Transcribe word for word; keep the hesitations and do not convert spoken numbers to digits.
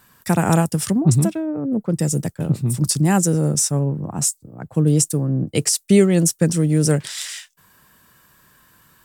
care arată frumos, uh-huh. dar nu contează dacă uh-huh. funcționează sau asta, acolo este un experience pentru user.